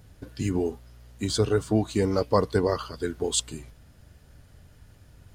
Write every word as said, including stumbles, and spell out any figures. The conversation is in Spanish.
Activo y se refugia en la parte baja del bosque.